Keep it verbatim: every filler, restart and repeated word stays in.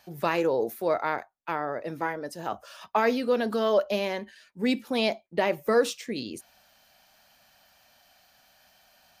vital for our, our environmental health? Are you going to go and replant diverse trees?